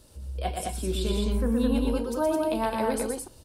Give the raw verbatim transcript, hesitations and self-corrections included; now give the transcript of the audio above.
the execution for me it looked like, and I was